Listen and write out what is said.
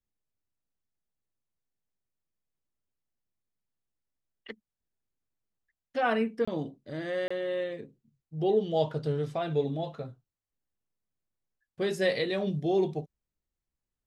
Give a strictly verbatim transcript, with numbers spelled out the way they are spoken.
Cara, então, é... bolo moca, tu já ouviu falar em bolo moca? Pois é, ele é um bolo, pô,